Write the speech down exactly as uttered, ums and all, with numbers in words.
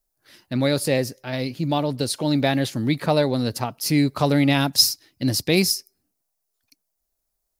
And Moyo says, I, he modeled the scrolling banners from Recolor, one of the top two coloring apps in the space.